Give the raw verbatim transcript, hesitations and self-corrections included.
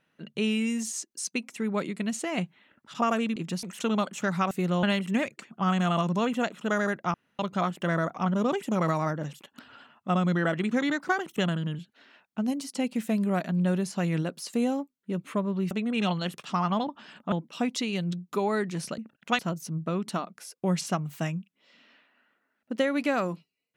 is speak through what you're going to say. Hi, you've just so much for how I feel. My name's Nick. I'm a voice expert, a podcaster, and a voice artist. I'm going to be ready to be pretty chronic. And then just take your finger out and notice how your lips feel. You'll probably be on this panel, all pouty and gorgeous, like had some Botox or something. But there we go.